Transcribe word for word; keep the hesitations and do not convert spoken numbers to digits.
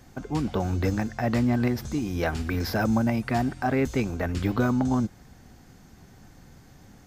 untung dengan adanya Lesti yang bisa menaikkan rating dan juga menguntung